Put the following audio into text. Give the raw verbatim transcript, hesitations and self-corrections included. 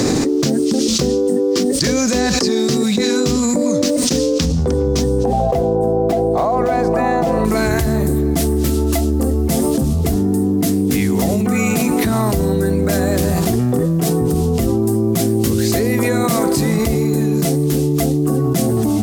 do that to you. All dressed in black, you won't be coming back. Oh, save your tears,